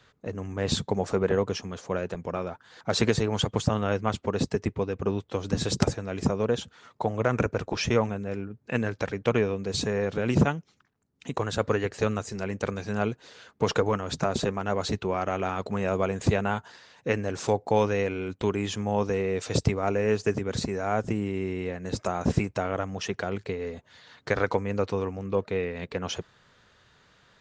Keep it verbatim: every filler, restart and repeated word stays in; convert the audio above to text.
en un mes como febrero, que es un mes fuera de temporada. Así que seguimos apostando una vez más por este tipo de productos desestacionalizadores con gran repercusión en el, en el territorio donde se realizan y con esa proyección nacional e internacional, pues que bueno, esta semana va a situar a la Comunidad Valenciana en el foco del turismo, de festivales, de diversidad y en esta cita gran musical que, que recomiendo a todo el mundo que, que no se